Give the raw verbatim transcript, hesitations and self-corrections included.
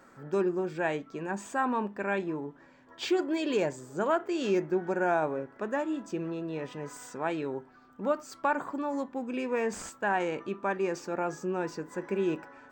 вдоль лужайки, на самом краю. Чудный лес, золотые дубравы, подарите мне нежность свою. Вот спорхнула пугливая стая, и по лесу разносится крик: